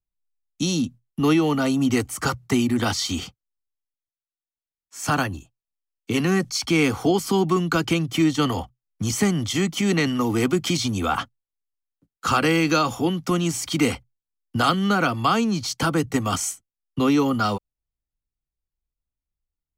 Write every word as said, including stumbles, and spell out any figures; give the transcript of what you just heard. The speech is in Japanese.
いいのような意味で使っているらしい。さらに、エヌエイチケー 放送文化研究所のにせんじゅうきゅうねんのウェブ記事には、カレーが本当に好きで、なんなら毎日食べてますのような